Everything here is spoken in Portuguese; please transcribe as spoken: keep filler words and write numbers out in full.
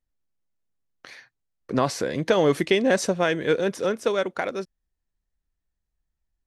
Nossa, então, eu fiquei nessa vibe. Eu- antes, antes eu era o cara das